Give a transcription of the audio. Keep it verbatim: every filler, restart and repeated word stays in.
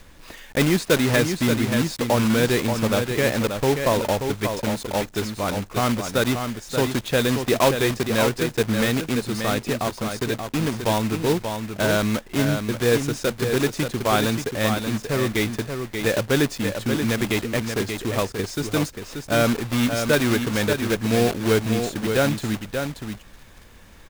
A new study has new been study released has on murder in South Africa and the profile of the victims of this violent crime. The study sought to challenge the outdated narrative that men in society are considered invulnerable um, in their susceptibility to violence and interrogated their ability to navigate access to healthcare systems. Um, the study recommended that more work needs to be done to